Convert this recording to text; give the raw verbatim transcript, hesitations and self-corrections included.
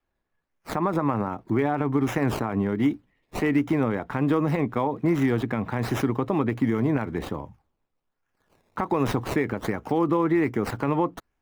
様々なウェアラブルセンサーにより、生理機能や感情の変化をにじゅうよじかん監視することもできるようになるでしょう。過去の食生活や行動履歴を遡って